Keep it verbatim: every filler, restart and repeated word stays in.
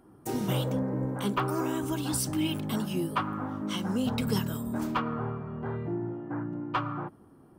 mind, and wherever your spirit and you have met together.